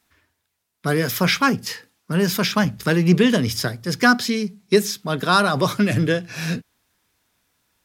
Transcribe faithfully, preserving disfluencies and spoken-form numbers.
Weil er es verschweigt. Weil er es verschweigt, weil er die Bilder nicht zeigt. Es gab sie jetzt mal gerade am Wochenende